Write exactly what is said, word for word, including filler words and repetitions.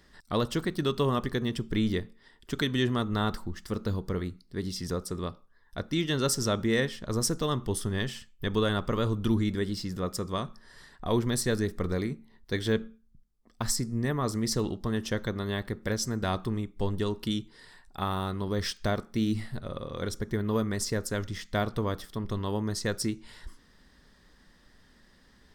Ale čo keď ti do toho napríklad niečo príde? Čo keď budeš mať nádchu štvrtého prvého dvetisícdvadsaťdva a týždeň zase zabiješ a zase to len posunieš, nebodaj na prvého druhého dvetisícdvadsaťdva a už mesiac je v prdeli, takže asi nemá zmysel úplne čakať na nejaké presné dátumy, pondelky a nové štarty, respektíve nové mesiace a vždy štartovať v tomto novom mesiaci.